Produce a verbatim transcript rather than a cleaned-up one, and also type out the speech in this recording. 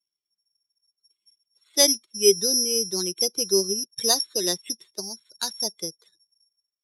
Celle qui est donnée dans les catégories place la substance à sa tête.